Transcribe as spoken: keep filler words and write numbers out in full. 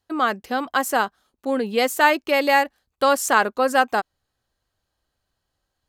माध्यम आसा पूण येसाय केल्यार तो सारको जाता